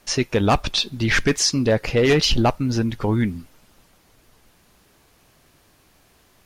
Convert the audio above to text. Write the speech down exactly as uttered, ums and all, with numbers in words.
Zig gelappt, die Spitzen der Kelchlappen sind grün.